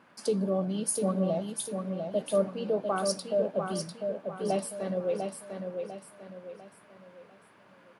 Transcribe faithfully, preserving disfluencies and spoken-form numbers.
Stingroni, Stingroni, swung left. The torpedo passed her a beam, less than a wick, less than a wick, less than a wick, less than a wick.